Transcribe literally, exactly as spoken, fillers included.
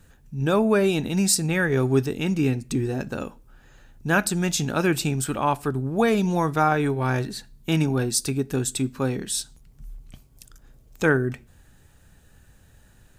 No way in any scenario would the Indians do that, though. Not to mention other teams would offer way more value-wise anyways to get those two players. Third,